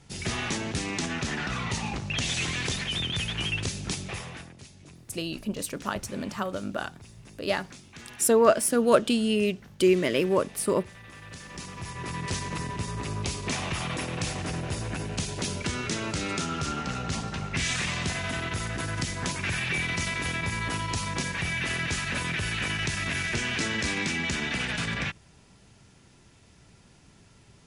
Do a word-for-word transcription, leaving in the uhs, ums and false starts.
You can just reply to them and tell them, but but yeah. So what so what do you do, Millie? What sort of